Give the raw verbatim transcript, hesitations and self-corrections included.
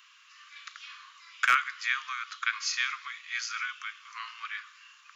как делают консервы из рыбы в море